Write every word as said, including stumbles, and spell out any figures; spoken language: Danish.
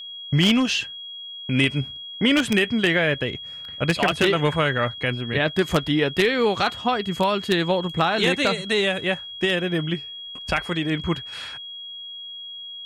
minus nitten. Minus nitten ligger jeg i dag. Og det skal jeg fortælle dig, hvorfor jeg gør, ganske mere. Ja, det er fordi, at det er jo ret højt i forhold til, hvor du plejer at ja, ligge det, det er, ja, det er det nemlig. Tak for dit input.